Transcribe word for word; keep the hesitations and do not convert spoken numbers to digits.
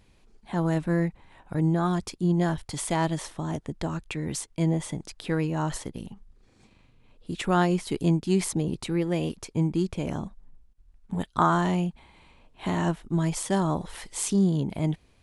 however, are not enough to satisfy the doctor's innocent curiosity. He tries to induce me to relate in detail what I have myself seen and